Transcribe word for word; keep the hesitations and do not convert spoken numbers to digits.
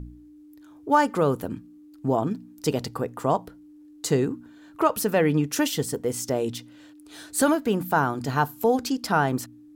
Why grow them? One, to get a quick crop. Two, crops are very nutritious at this stage. Some have been found to have forty times